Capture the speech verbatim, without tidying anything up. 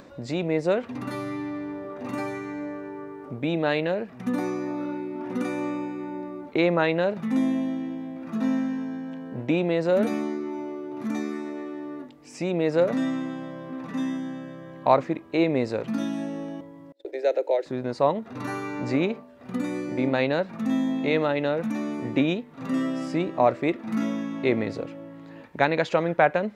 G major, B minor, A minor, D major, C major और फिर A major. So these are the chords used in the song. G, B minor, A minor, D, C और फिर A major. गाने का strumming pattern